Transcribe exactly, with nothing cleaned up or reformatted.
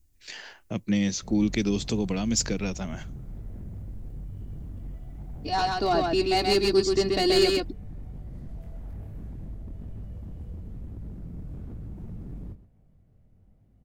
अपने स्कूल के दोस्तों को बड़ा मिस कर रहा था मैं। याद तो आती, मैं भी अभी कुछ दिन पहले ही